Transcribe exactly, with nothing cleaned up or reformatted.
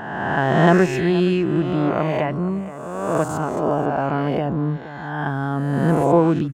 Uh, number three would be Armageddon. What's not to love about Armageddon? Um, number four would be